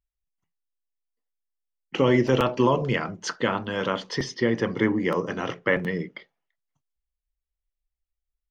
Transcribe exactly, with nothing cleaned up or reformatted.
Roedd yr adloniant gan yr artistiaid amrywiol yn arbennig.